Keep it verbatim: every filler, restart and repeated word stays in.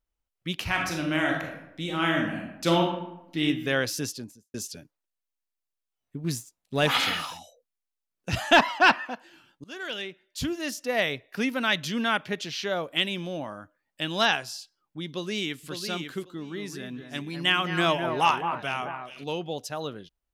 Be Captain America. Be Iron Man. Don't be their assistant's assistant. It was life-changing. Wow. Literally, to this day, Cleve and I do not pitch a show anymore unless we believe for believe, some cuckoo reason, reason, and we and now, we now know, know a lot, lot about, about global television.